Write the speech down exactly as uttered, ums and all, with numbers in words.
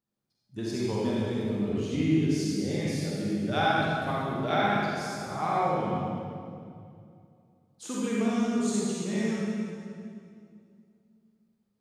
desenvolvendo tecnologia, ciência, habilidade, faculdades, alma, sublimando o sentimento,